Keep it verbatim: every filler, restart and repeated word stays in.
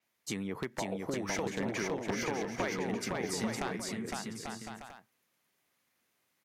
警也会保护受人者不受坏人侵犯。